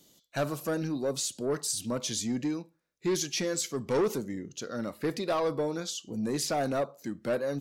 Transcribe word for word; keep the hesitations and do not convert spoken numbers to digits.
Have a friend who loves sports as much as you do? Here's a chance for both of you to earn a fifty dollars bonus when they sign up through BetMGM.